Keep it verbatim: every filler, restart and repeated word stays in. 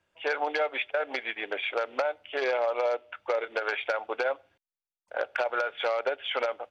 کرمونیا بیشتر میدیدیمش و من که حالا تو کار نوشتن بودم قبل از شهادتشون هم